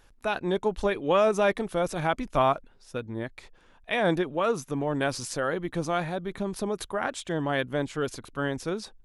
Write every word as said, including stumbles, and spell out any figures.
"That nickel plate was, I confess, a happy thought," said Nick. "And it was the more necessary because I had become somewhat scratched during my adventurous experiences.